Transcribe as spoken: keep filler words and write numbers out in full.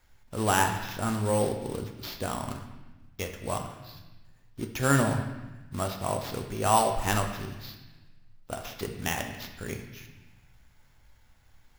Alas, unrollable as the stone, it was. Eternal must also be all penalties, thus did madness preach.